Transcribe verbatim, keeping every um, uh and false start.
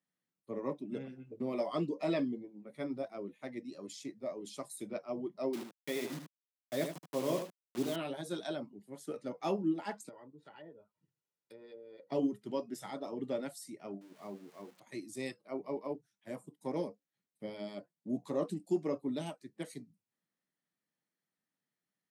قراراته ل إن إمم. هو لو عنده ألم من المكان ده أو الحاجة دي أو الشيء ده أو الشخص ده أو أو الحكاية دي، هياخد قرار بناءً على هذا الألم، وفي نفس الوقت لو أو العكس لو عنده سعادة آآ أو ارتباط بسعادة أو رضا نفسي أو أو أو تحقيق ذات أو، أو، أو، هياخد قرار. ف والقرارات الكبرى كلّها بتتاخد